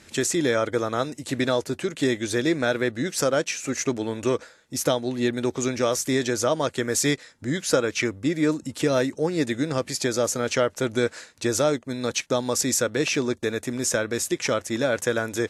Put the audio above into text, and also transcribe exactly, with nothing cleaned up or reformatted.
Gerekçesiyle yargılanan iki bin altı Türkiye güzeli Merve Büyüksaraç suçlu bulundu. İstanbul yirmi dokuzuncu Asliye Ceza Mahkemesi Büyüksaraç'ı bir yıl iki ay on yedi gün hapis cezasına çarptırdı. Ceza hükmünün açıklanması ise beş yıllık denetimli serbestlik şartıyla ertelendi.